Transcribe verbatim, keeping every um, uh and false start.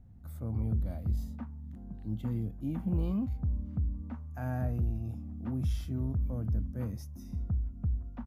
from you guys. Enjoy your evening. I wish you all the best.